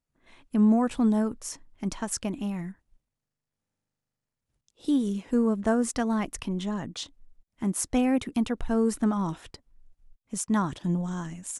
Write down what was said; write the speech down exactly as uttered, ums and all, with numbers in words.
immortal notes and Tuscan air. He who of those delights can judge, and spare to interpose them oft, is not unwise.